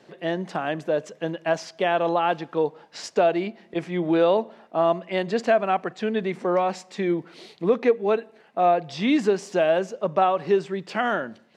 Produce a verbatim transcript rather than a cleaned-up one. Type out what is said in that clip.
end times. That's an eschatological study, if you will, um, and just have an opportunity for us to look at what uh, Jesus says about his return.